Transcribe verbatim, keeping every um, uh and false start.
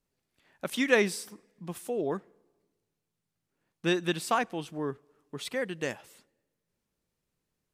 A few days before, the, the disciples were, were scared to death.